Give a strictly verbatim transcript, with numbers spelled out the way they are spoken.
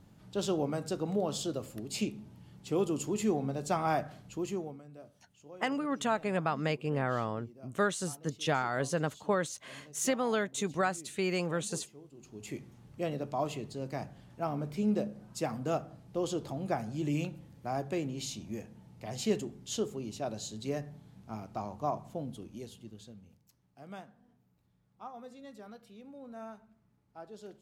这是我们这个末世的福气。求主除去我们的障碍，除去我们的。And we were talking about making our own versus the jars, and of course, similar to breastfeeding versus. 求主除去，愿你的宝血遮盖，让我们听的讲的都是同感一灵，来被你喜悦。感谢主赐福以下的时间啊，祷告奉主耶稣基督圣名，阿们。好，我们今天讲的题目呢，啊，就是